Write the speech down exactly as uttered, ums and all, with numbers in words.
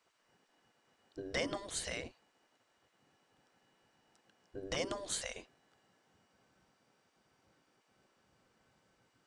dénoncer, dénoncer.